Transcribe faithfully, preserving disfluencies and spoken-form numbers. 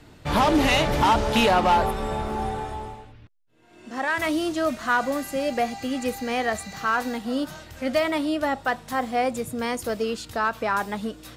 हम हैं आपकी आवाज। भरा नहीं जो भावों से बहती जिसमें रसधार नहीं, हृदय नहीं वह पत्थर है जिसमें स्वदेश का प्यार नहीं।